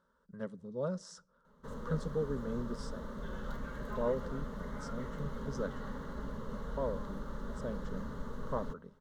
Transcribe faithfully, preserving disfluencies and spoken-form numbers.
Nevertheless, the principle remained the same: equality and sanctioned possession, equality and sanctioned property.